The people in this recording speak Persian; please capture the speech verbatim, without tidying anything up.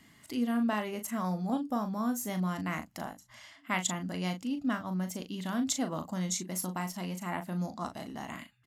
ایران برای تعامل با ما ضمانت داد. هرچند باید دید مقامات ایران چه واکنشی به صحبت‌های طرف مقابل دارند.